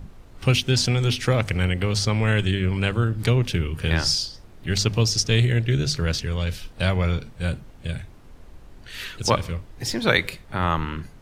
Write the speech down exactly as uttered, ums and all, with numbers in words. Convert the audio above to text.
push this into this truck, and then it goes somewhere that you'll never go to because yeah. you're supposed to stay here and do this the rest of your life. That was that. Yeah, that's well, how I feel. It seems like um,